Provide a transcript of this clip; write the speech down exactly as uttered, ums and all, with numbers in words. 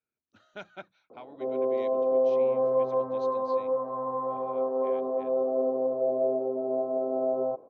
How are we going to be able to achieve physical distancing uh, and and